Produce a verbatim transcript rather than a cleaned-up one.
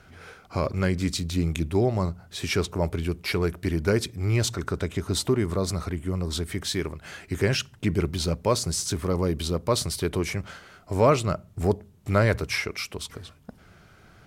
найдите деньги дома, сейчас к вам придет человек передать. Несколько таких историй в разных регионах зафиксировано. И, конечно, кибербезопасность, цифровая безопасность, это очень важно. Вот на этот счет что сказать?